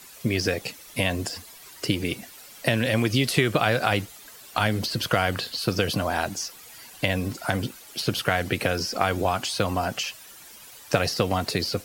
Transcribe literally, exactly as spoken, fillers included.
music and T V. And and with YouTube, I, I I'm subscribed so there's no ads, and I'm subscribed because I watch so much that I still want to su-